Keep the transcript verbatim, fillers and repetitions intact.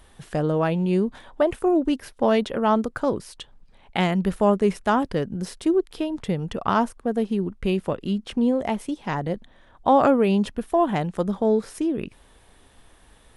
The fellow I knew went for a week's voyage around the coast, and before they started, the steward came to him to ask whether he would pay for each meal as he had it, or arrange beforehand for the whole series.